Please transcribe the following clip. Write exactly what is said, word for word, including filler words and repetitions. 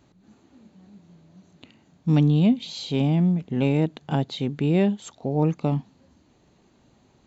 мне семь лет а тебе сколько